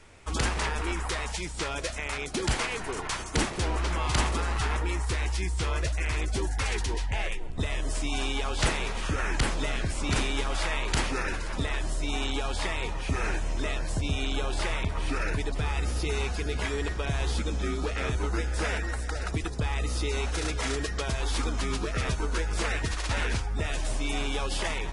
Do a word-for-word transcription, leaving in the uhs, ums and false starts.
She saw the angel Gabriel. We told them all my means that she saw the angel Gabriel. Hey, let me see your shame. Let me see your shame. Let me see your shame. Let me see your shame. Be the baddest chick in the universe. She gon' do whatever it takes. Be the baddest chick in the universe. She gon' do whatever it takes. Hey, let me see your shame.